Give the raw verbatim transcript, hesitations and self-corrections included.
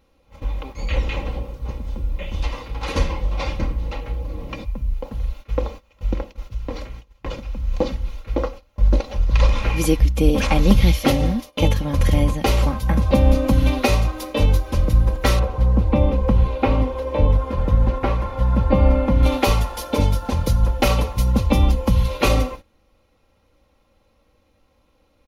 Vous écoutez Aligre F M quatre-vingt-treize point un.